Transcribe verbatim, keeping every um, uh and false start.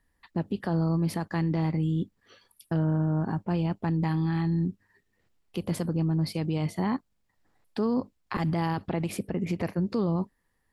Tapi kalau misalkan dari eh, apa ya pandangan kita sebagai manusia biasa tuh ada prediksi-prediksi tertentu loh.